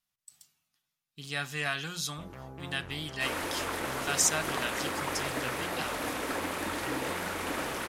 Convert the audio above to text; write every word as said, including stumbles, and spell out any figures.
Il y avait à Leuzon une abbaye laïque, vassale de la vicomté de Béarn.